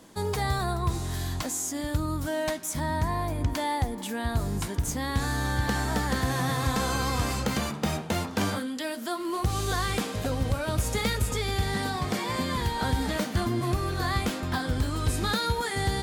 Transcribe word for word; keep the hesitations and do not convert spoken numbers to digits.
Down a silver tide that drowns the town. Under the moonlight, the world stands still. Under the moonlight, I lose my will.